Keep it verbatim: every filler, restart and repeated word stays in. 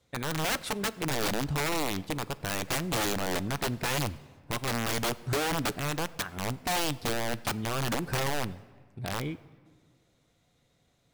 thì nó rớt xuống đất để mà lượm thôi, chứ mà có tài cán gì mà lượm nó trên cây, hoặc là mày được hôn, được ai đó tặng cây chùm nho này đúng không? Đấy.